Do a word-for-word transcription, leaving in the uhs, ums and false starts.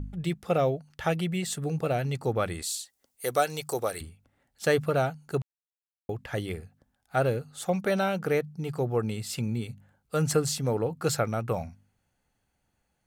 दिपफोराव थागिबि सुबुंफोरा निक'बारीस, एबा निक'बारी, जायफोरा गोबां द्वीपफोराव थायो आरो शम्पेना ग्रेट निक'बरनि सिंनि ओनसोलसिमावल' गोसारना दं।